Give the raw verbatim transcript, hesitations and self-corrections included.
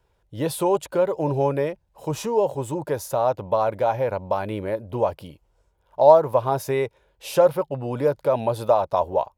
یہ سوچ کر انہوں نے خشوع و خضوع کے ساتھ بارگاہ ربانی میں دعا کی اور وہاں سے شرفِ قبولیت کا مژدہ عطا ہوا۔